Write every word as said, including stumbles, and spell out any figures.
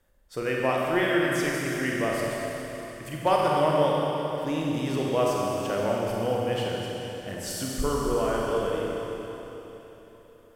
So they bought three hundred sixty-three buses. If you bought the normal clean diesel buses, which have almost no emissions and superb reliability,